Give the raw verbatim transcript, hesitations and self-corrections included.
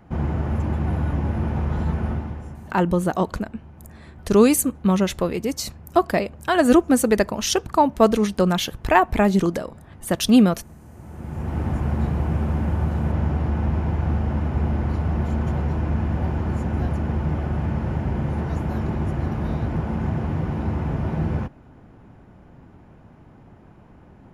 Albo za oknem. Truizm możesz powiedzieć, ok, ale zróbmy sobie taką szybką podróż do naszych pra, pra źródeł. Zacznijmy od